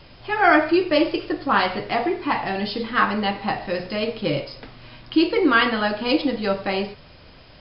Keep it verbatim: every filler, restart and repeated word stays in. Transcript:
Here are a few basic supplies that every pet owner should have in their pet first aid kit. Keep in mind the location of your face